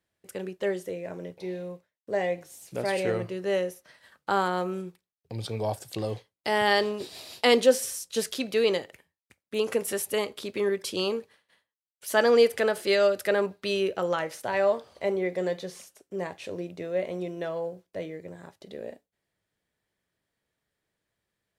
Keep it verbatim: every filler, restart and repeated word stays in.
it's going to be Thursday. I'm going to do legs. That's Friday, true. I'm going to do this. Um, I'm just going to go off the flow. And and just just keep doing it. Being consistent, keeping routine. Suddenly it's going to feel, it's going to be a lifestyle. And you're going to just naturally do it. And you know that you're going to have to do it.